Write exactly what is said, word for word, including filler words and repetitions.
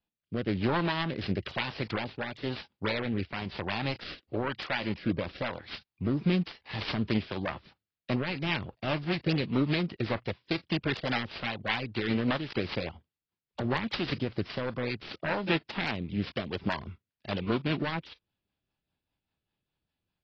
Whether your mom is into classic dress watches, rare and refined ceramics, or tried and true bestsellers, Movement has something she'll love. And right now, everything at Movement is up to fifty percent off site-wide during their Mother's Day sale. A watch is a gift that celebrates all the time you spent with Mom. And a Movement watch